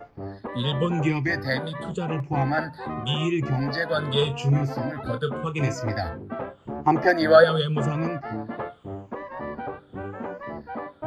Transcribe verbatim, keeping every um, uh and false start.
일본 기업의 대미 투자를 포함한 미일 경제관계의 중요성을 거듭 확인했습니다. 한편 이와야 외무상은